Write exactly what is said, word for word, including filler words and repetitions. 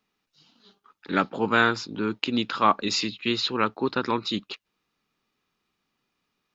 La province de Kénitra est située sur la côte atlantique.